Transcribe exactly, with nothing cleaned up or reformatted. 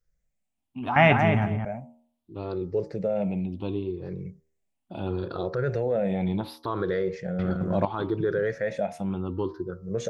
عادي يعني، فاهم. لا، البولت ده بالنسبة لي يعني آه، أعتقد هو يعني نفس طعم العيش. يعني أنا أروح أجيب لي رغيف عيش أحسن من البولت ده، ملوش